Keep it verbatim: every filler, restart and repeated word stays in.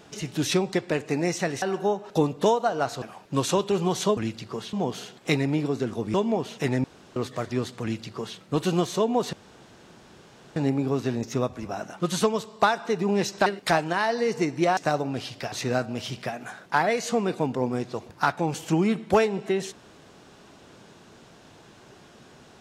institución que pertenece al algo con toda la zona. Nosotros no somos políticos, somos enemigos del gobierno, somos enemigos de los partidos políticos. Nosotros no somos enemigos de la iniciativa privada. Nosotros somos parte de un Estado, canales de diálogo Estado mexicano, sociedad mexicana. A eso me comprometo, a construir puentes